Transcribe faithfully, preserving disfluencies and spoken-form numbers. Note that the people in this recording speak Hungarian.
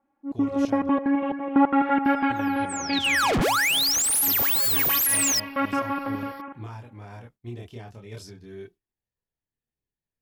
Górdoság. Már, már mindenki által érződő